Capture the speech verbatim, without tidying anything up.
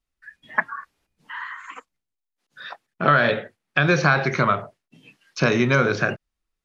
All right. And this had to come up. Tell you know this had